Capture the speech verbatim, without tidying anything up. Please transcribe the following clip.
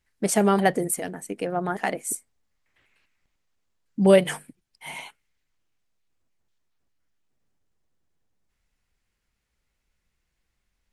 me llama más la atención, así que vamos a dejar ese. Bueno,